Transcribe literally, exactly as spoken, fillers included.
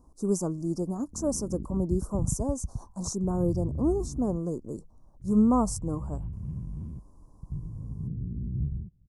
She was a leading actress of the Comédie Française, and she married an Englishman lately. You must know her.